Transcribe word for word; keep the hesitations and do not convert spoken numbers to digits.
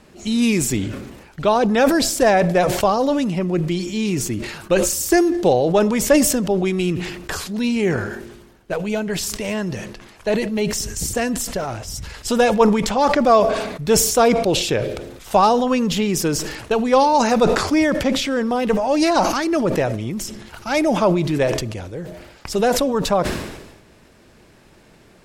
easy. God never said that following him would be easy. But simple, when we say simple, we mean clear, that we understand it, that it makes sense to us. So that when we talk about discipleship, following Jesus, that we all have a clear picture in mind of, oh yeah, I know what that means. I know how we do that together. So that's what we're talking about.